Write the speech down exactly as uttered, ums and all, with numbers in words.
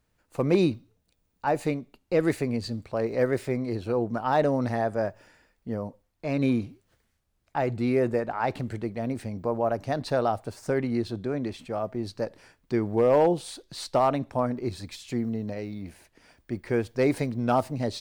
For me, I think everything is in play. Everything is open. I don't have a, you know, any idea that I can predict anything. But what I can tell after thirty years of doing this job is that the world's starting point is extremely naive, because they think nothing has